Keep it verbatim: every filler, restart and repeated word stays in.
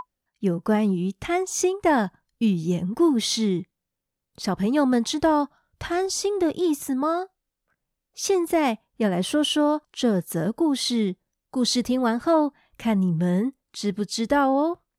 有关于贪心的寓言故事。小朋友们知道贪心的意思吗？现在要来说说这则故事，故事听完后，看你们知不知道哦。